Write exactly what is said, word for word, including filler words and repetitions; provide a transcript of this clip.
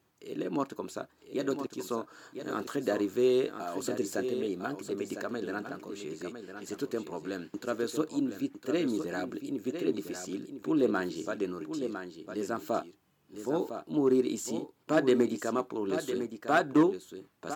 Elle est morte comme ça. Il y a d'autres qui sont en train d'arriver au centre de santé, mais il manque des médicaments, ils rentrent encore chez eux. Et c'est tout un problème. Nous traversons une vie très misérable, une vie très difficile pour les manger, pas de nourriture. Les enfants vont mourir ici, pas de médicaments pour les soins, pas d'eau, parce